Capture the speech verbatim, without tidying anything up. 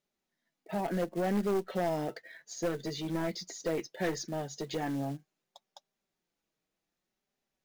Partner Grenville Clark served as United States Postmaster General.